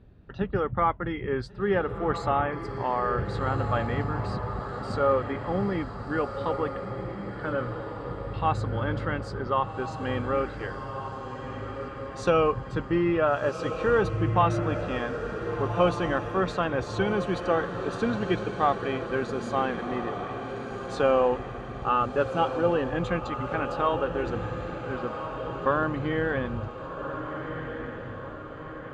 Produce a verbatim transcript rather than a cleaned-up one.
Particular property is three out of four sides are surrounded by neighbors, so the only real public kind of possible entrance is off this main road here. So to be uh, as secure as we possibly can, we're posting our first sign as soon as we start, as soon as we get to the property, there's a sign immediately. So um, that's not really an entrance. You can kind of tell that there's a there's a berm here, and